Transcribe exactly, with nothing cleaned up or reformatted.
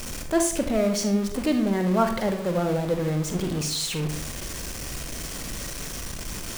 Thus caparisoned, the good man walked out of the well-lighted rooms into East Street.